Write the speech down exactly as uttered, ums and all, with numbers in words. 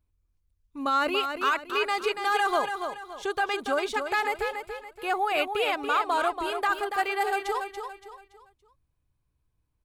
મારી આટલી નજીક ન રહો! શું તમે જોઈ શકતા નથી કે હું એટીએમમાં મારો પિન દાખલ કરી રહ્યો છું?